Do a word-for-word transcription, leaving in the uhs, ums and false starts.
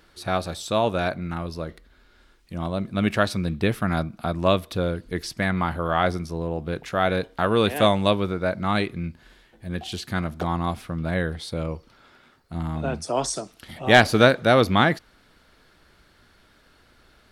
house. I saw that and I was like, you know, let me, let me try something different. I'd, I'd love to expand my horizons a little bit. Tried it. I really yeah. fell in love with it that night, and, and it's just kind of gone off from there. So um, that's awesome. Yeah. So that, that was my